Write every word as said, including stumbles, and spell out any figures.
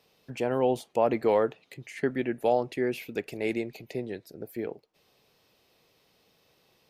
General's Bodyguard contributed volunteers for the Canadian contingents in the field.